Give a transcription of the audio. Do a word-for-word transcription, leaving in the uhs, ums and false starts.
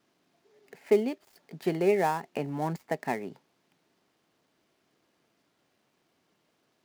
Philips Gilera and Monster Curry